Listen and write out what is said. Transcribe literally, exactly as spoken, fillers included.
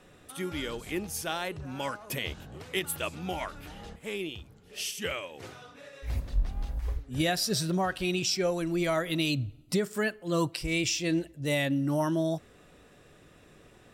Studio inside Mark Tank. It's the Mark Haney Show. Yes, this is the Mark Haney Show, and we are in a different location than normal.